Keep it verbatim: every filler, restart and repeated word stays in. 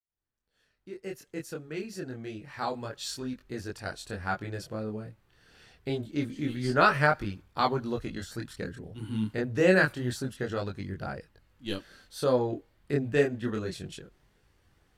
It's it's amazing to me how much sleep is attached to happiness, by the way. And if, if you're not happy, I would look at your sleep schedule. Mm-hmm. And then after your sleep schedule, I look at your diet. Yep. So, and then your relationship.